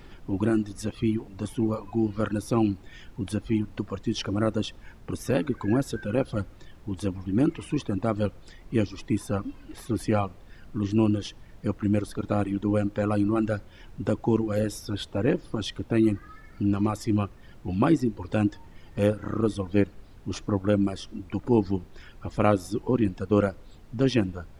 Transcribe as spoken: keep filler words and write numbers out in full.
o grande desafio da sua governação. O desafio do Partido dos Camaradas prossegue com essa tarefa: o desenvolvimento sustentável e a justiça social. Luís Nunes é o primeiro secretário do M P L A em Luanda. De acordo a essas tarefas que têm na máxima, o mais importante é resolver os problemas do povo, a frase orientadora da agenda